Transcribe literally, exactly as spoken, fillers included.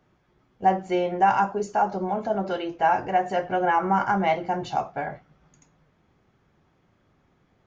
L'azienda ha acquistato molta notorietà grazie al programma American Chopper.